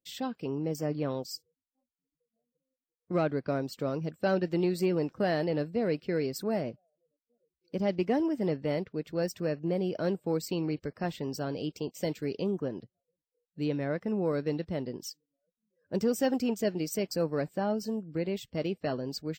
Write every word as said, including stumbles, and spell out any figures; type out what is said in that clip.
shocking mésalliance. Roderick Armstrong had founded the New Zealand clan in a very curious way. It had begun with an event which was to have many unforeseen repercussions on eighteenth century England, the American War of Independence. Until seventeen seventy-six, over a thousand British petty felons were